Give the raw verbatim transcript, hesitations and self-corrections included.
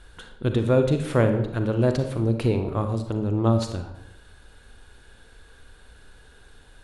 A devoted friend and a letter from the king are husband and master.